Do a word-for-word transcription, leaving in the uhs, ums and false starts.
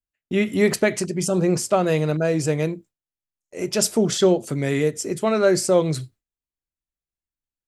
You you expect it to be something stunning and amazing, and it just falls short for me. It's it's one of those songs